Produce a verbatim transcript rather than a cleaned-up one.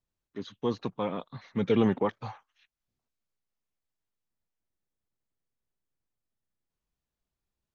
presupuesto para meterlo en mi cuarto.